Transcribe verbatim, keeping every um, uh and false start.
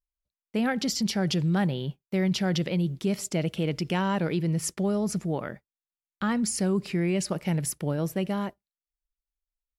They aren't just in charge of money, they're in charge of any gifts dedicated to God or even the spoils of war. I'm so curious what kind of spoils they got.